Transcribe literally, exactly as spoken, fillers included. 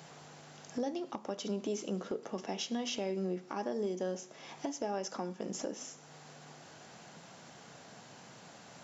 Learning opportunities include professional sharing with other leaders as well as conferences.